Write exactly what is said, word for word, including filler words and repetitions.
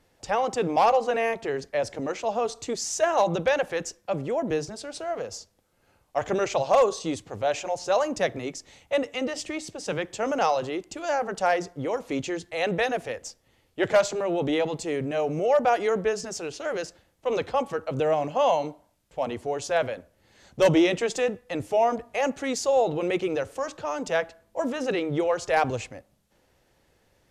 talented models and actors as commercial hosts to sell the benefits of your business or service. Our commercial hosts use professional selling techniques and industry-specific terminology to advertise your features and benefits. Your customer will be able to know more about your business or service from the comfort of their own home twenty-four seven. They'll be interested, informed, and pre-sold when making their first contact or visiting your establishment.